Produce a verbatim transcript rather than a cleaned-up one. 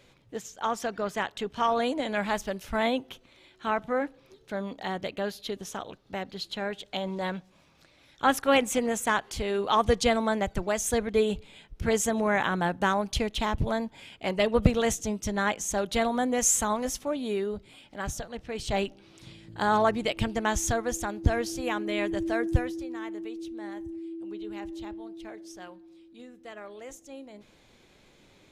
This also goes out to Pauline and her husband Frank Harper from uh, that goes to the Salt Lake Baptist Church. And um, let's go ahead and send this out to all the gentlemen at the West Liberty Prison where I'm a volunteer chaplain, and they will be listening tonight. So, gentlemen, this song is for you, and I certainly appreciate uh, all of you that come to my service on Thursday. I'm there the third Thursday night of each month, and we do have chapel and church. So, you that are listening and